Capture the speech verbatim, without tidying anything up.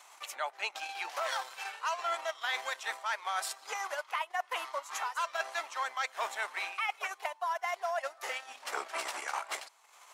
No, Pinky, you will. I'll learn the language if I must. You will gain the people's trust. I'll let them join my coterie. And you can buy their loyalty. To be the Ark.